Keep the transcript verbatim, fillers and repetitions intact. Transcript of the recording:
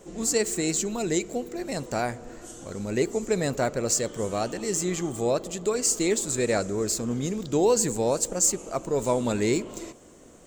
os efeitos de uma lei complementar. Agora, uma lei complementar, para ela ser aprovada, ela exige o voto de dois terços dos vereadores, são no mínimo doze votos para se aprovar uma lei